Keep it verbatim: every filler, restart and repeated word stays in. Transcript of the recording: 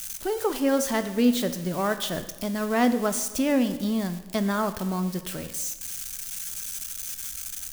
Twinkleheels had reached the orchard, and a rat was staring in and out among the trees.